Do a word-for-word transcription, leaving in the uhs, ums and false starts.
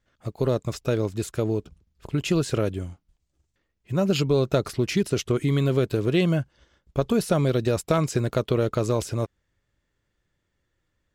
аккуратно вставил в дисковод, включилось радио. И надо же было так случиться, что именно в это время по той самой радиостанции, на которой оказался на